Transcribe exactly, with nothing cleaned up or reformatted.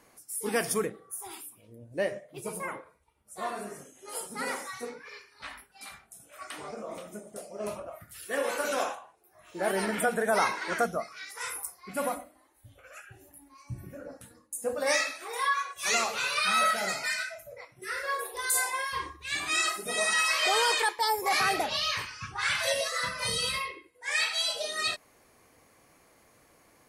ఊరికే చూడే లే ఇంకా రెండు నిమిషాలు తిరగాల వద్దొద్దు కూర్చోపా చెప్పులే హలో నమస్కారం